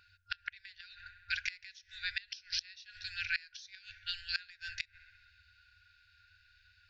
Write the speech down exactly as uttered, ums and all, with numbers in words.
En primer lloc, perquè aquests moviments sorgeixen com a reacció al model identitari.